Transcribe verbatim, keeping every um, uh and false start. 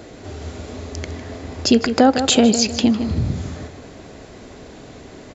тик так часики